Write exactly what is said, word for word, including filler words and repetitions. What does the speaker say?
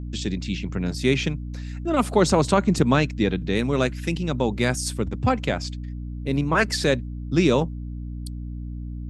interested in teaching pronunciation. And then, of course, I was talking to Mike the other day, and we're like thinking about guests for the podcast. And Mike said, Leo,